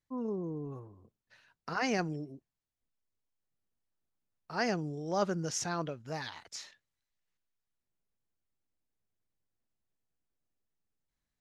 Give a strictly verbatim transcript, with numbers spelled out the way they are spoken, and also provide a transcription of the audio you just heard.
Ooh, I am I am loving the sound of that.